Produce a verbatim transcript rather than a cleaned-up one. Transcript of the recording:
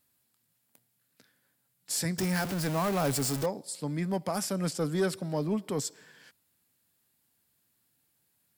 Same thing happens in our lives as adults. Lo mismo pasa en nuestras vidas como adultos.